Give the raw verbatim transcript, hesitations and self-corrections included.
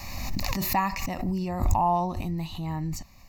the fact that we are all in the hands